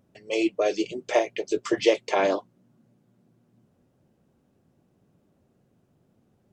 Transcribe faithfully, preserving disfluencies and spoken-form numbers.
and made by the impact of the projectile.